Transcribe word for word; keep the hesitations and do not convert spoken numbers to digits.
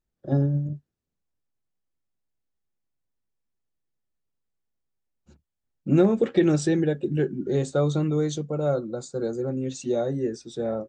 Ah, no, porque no sé, mira que lo- he estado usando eso para las tareas de la universidad y es, o sea,